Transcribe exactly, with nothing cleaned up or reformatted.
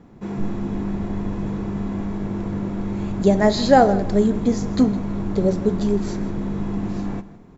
я нажала на твою пизду ты возбудился